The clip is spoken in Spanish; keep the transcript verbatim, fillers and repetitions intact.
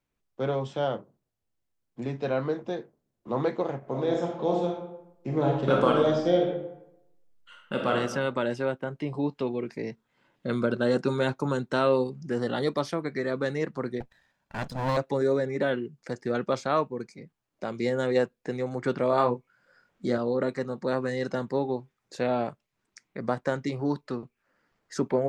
Pero, o sea, literalmente no me corresponden esas cosas y me las Me quieren poner a pare- hacer. Me parece, me parece bastante injusto porque en verdad ya tú me has comentado desde el año pasado que querías venir porque ah, tú no habías podido venir al festival pasado porque también había tenido mucho trabajo y ahora que no puedas venir tampoco, o sea, es bastante injusto. Supongo